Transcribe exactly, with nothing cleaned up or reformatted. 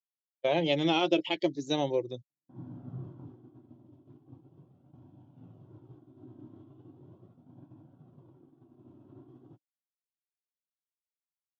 فاهم؟ يعني أنا أقدر أتحكم في الزمن برضه.